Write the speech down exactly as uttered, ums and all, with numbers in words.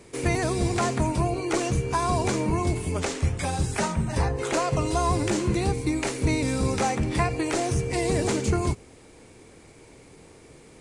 Feel like a room without a roof, because I'm happy. Clap along if you feel like happiness is the truth.